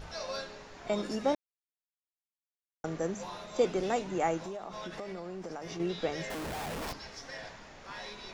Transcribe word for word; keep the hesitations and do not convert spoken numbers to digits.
And even respondents said they like the idea of people knowing the luxury brands they buy.